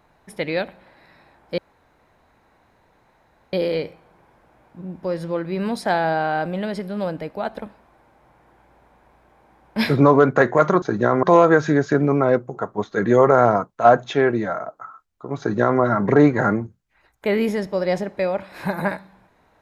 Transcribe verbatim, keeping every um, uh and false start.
exterior, eh, eh, pues volvimos a mil novecientos noventa y cuatro. Pues noventa y cuatro se llama, todavía sigue siendo una época posterior a Thatcher y a, ¿cómo se llama? Reagan. ¿Qué dices? ¿Podría ser peor?